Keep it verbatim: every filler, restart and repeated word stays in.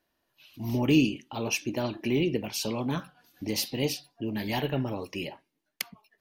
Morí a l'Hospital Clínic de Barcelona després d'una llarga malaltia.